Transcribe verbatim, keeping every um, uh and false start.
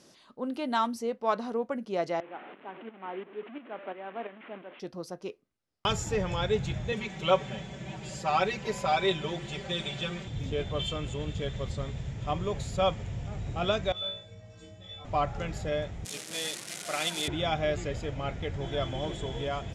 उनके नाम से पौधारोपण किया जाएगा ताकि हमारी पृथ्वी का पर्यावरण संरक्षित हो सके। आज से हमारे जितने भी क्लब हैं, सारे के सारे लोग, जितने रीजन चेयरपर्सन, जोन चेयरपर्सन, हम लोग सब अलग अलग जितने अपार्टमेंट्स है, जितने प्राइम एरिया है, जैसे मार्केट हो गया, मॉल्स हो गया,